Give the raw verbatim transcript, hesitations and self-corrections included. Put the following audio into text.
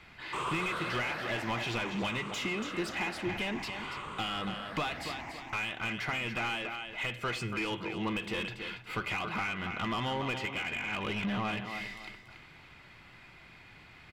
Didn't get to draft as much as I wanted to this past weekend, um, but I, I'm trying to dive headfirst into the old limited for Kaldheim, and I'm, I'm a limited guy now. You know, I